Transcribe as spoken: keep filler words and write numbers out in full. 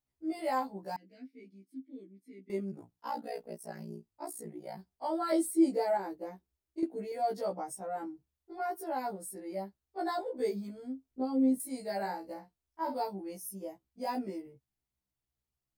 mmiri ahụ ga-agafe gị tupu o rute ebe m nọ. Agụ ekwetaghị. Ọ sịrị ya, ọnwa isii gara aga i kwuru ihe ọjọọ gbasara m. Nwa atụrụ ahụ sịrị ya, mana amụbeghị m n'ọnwa isii gara aga. Agụ ahụ wee sị ya, ya mere